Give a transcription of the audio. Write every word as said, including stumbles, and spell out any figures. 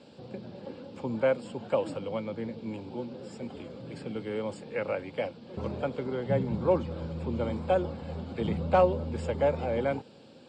fundar sus causas, lo cual no tiene ningún sentido. Eso es lo que debemos erradicar. Por tanto, creo que hay un rol fundamental del Estado de sacar adelante